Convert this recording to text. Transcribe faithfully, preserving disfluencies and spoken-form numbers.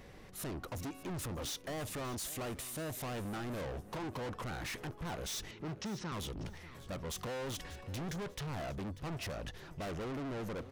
Think of the infamous Air France Flight four five nine zero Concorde crash at Paris in two thousand that was caused due to a tire being punctured by rolling over a